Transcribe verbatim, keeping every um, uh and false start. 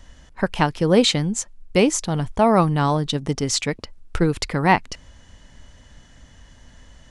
Her calculations, based on a thorough knowledge of the district, proved correct.